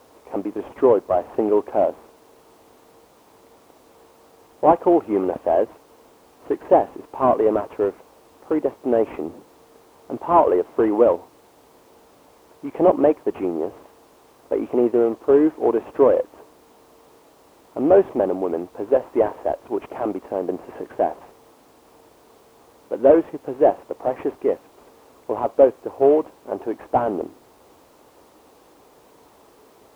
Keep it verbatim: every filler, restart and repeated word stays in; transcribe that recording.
can be destroyed by a single curse. Like all human affairs, success is partly a matter of predestination and partly of free will. You cannot make the genius, but you can either improve or destroy it. And most men and women possess the assets which can be turned into success. But those who possess the precious gifts will have both to hoard and to expand them.